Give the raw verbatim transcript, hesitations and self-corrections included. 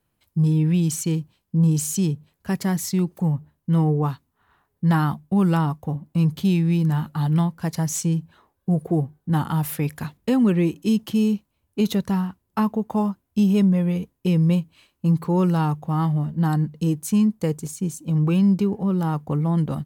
na iri ise na isii kachasị ukwuu n'ụwa na ụlọ akụ nke iri na anọ kachasị ukwuu na Afrịka. Enwere ike ịchọta akụkọ ihe mere eme nke ụlọ akụ ahụ na eighteen thirty-six mgbe ndị ụlọ akụ London